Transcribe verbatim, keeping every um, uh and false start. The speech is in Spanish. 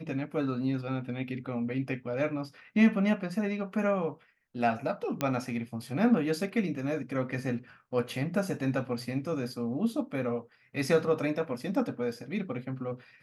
internet, pues los niños van a tener que ir con veinte cuadernos. Y me ponía a pensar y digo, pero las laptops van a seguir funcionando. Yo sé que el internet creo que es el ochenta, setenta por ciento de su uso, pero ese otro treinta por ciento te puede servir. Por ejemplo,